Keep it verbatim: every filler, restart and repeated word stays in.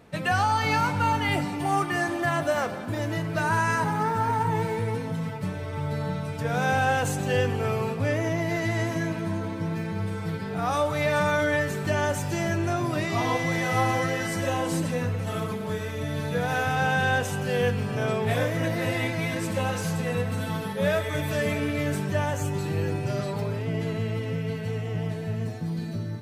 And all your money won't another minute by. Dust in the wind. All we are is dust in the wind. All we are is dust in the wind. Dust in the wind. Everything is dust in the wind. Everything is dust in the wind.